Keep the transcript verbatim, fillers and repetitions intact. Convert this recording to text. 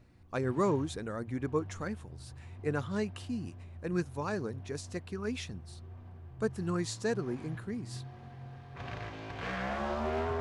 I arose and argued about trifles, in a high key and with violent gesticulations, but the noise steadily increased.